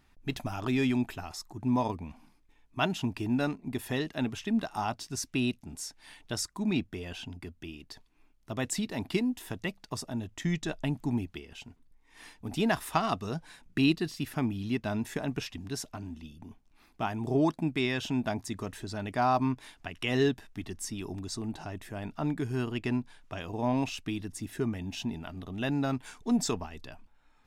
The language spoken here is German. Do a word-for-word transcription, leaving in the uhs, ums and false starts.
Mit Mario Jungklas. Guten Morgen. Manchen Kindern gefällt eine bestimmte Art des Betens, das Gummibärchengebet. Dabei zieht ein Kind verdeckt aus einer Tüte ein Gummibärchen. Und je nach Farbe betet die Familie dann für ein bestimmtes Anliegen. Bei einem roten Bärchen dankt sie Gott für seine Gaben, bei Gelb bittet sie um Gesundheit für einen Angehörigen, bei Orange betet sie für Menschen in anderen Ländern und so weiter.